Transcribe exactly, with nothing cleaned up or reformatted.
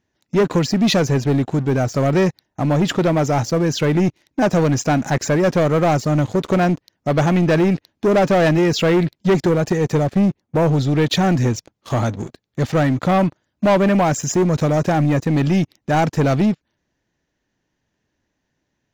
یک کرسی بیش از حزب لیکود به دست آورده، اما هیچ کدام از احزاب اسرائیلی نتوانستند اکثریت آرا را از آن خود کنند و به همین دلیل دولت آینده اسرائیل یک دولت ائتلافی با حضور چند حزب خواهد بود. افرایم کام، معاون مؤسسه مطالعات امنیت ملی در تل آویو،